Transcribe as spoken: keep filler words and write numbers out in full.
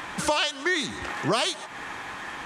Find me, right?